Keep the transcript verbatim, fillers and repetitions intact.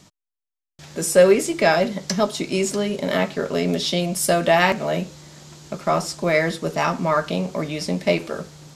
The Sew Easy Guide helps you easily and accurately machine sew diagonally across squares without marking or using paper.